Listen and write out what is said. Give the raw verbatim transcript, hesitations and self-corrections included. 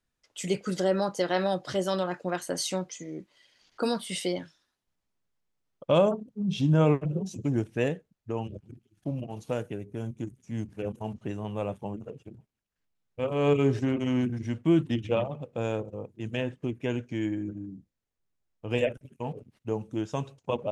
Tu l'écoutes vraiment, tu es vraiment présent dans la conversation, tu comment tu fais? Ah, généralement, ce que je fais, donc, pour montrer à quelqu'un que tu es vraiment présent dans la conversation, euh, je, je peux déjà euh, émettre quelques réactions, donc, euh, sans toutefois